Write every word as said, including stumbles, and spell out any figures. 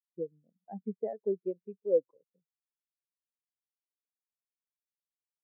haciendo, así sea cualquier tipo de cosa.